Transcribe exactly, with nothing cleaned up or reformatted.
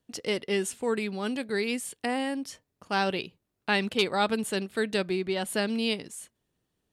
It is forty-one degrees and cloudy. I'm Kate Robinson for W B S M News.